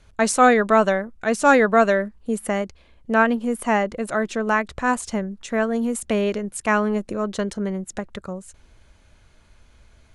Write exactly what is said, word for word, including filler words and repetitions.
"I saw your brother, I saw your brother," he said, nodding his head as Archer lagged past him, trailing his spade and scowling at the old gentleman in spectacles.